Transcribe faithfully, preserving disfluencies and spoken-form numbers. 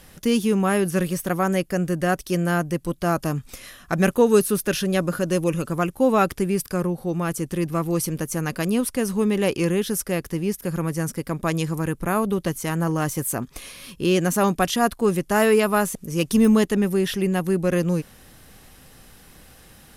Стратэгію маюць зарэгістраваныя кандыдаткі на дэпутата. Абмяркоўваюцца старшыня бэ ха дэ Вольга Кавалькова, актывістка руху «Маці тры два восемь» Тацяна Канеўская з Гомеля і рэчыцкая актывістка грамадзянскай кампаніі «Гавары праўду» Тацяна Ласіца. І на самым пачатку вітаю я вас, з якімі мэтамі вы ішлі на выбары. Ну,